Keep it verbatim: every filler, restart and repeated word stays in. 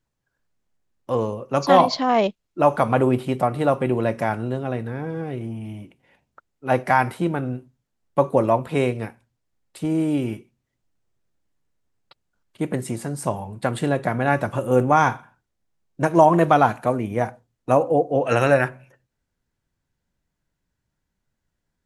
เออแล้วก็ใช่ใช่เรากลับมาดูอีกทีตอนที่เราไปดูรายการเรื่องอะไรนะไอ้รายการที่มันประกวดร้องเพลงอ่ะที่ที่เป็นซีซั่นสองจำชื่อรายการไม่ได้แต่เผอิญว่านักร้องในบัลลาดเกาหลีอ่ะแล้วโอโออะไรก็เลยนะ